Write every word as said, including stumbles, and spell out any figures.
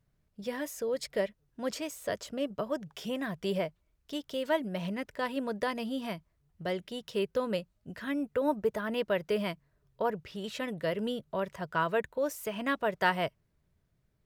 यह सोच कर मुझे सच में बहुत घिन आती है कि केवल मेहनत का ही मुद्दा नहीं है, बल्कि खेतों में घंटों बिताने पड़ते हैं और भीषण गर्मी और थकावट को सहना पड़ता है।